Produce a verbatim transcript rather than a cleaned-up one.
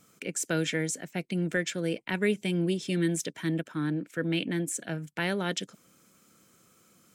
exposures affecting virtually everything we humans depend upon for maintenance of biological